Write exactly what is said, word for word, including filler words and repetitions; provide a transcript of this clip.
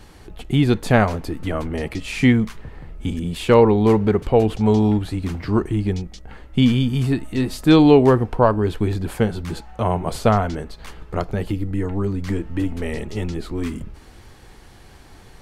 he's a talented young man. Could shoot. He, he showed a little bit of post moves. He can he can he, he he it's still a little work in progress with his defensive um, assignments, but I think he could be a really good big man in this league.